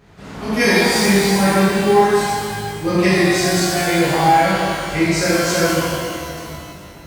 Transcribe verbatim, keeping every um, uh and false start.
Okay, Saints Michael Reports, located in Cincinnati, Ohio, eight seven seven